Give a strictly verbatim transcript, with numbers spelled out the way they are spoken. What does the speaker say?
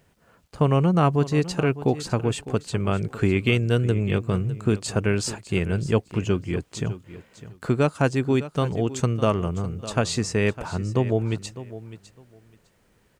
터너는 아버지의 차를 꼭 사고 싶었지만 그에게 있는 능력은 그 차를 사기에는 역부족이었죠. 그가 가지고 있던 오천 달러는 차 시세의 반도 못 미치는